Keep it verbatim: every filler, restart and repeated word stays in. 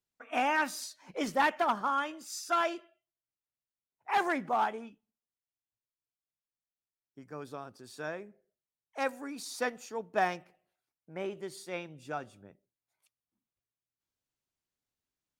ass? Is that the hindsight? Everybody. He goes on to say, every central bank made the same judgment.